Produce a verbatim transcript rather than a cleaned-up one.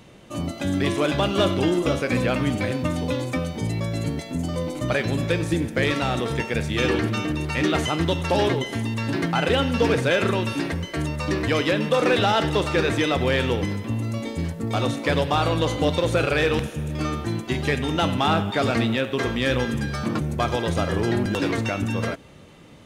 Disuelvan las dudas en el llano inmenso. Pregunten sin pena a los que crecieron enlazando toros, arreando becerros y oyendo relatos que decía el abuelo, a los que domaron los potros herreros y que en una hamaca la niñez durmieron bajo los arrullos de los cantos.